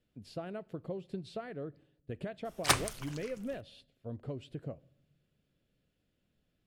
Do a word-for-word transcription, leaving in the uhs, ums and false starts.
And sign up for Coast Insider to catch up on what you may have missed from coast to coast.